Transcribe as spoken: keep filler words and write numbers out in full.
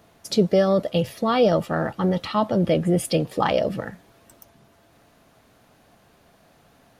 to build a flyover on the top of the existing flyover.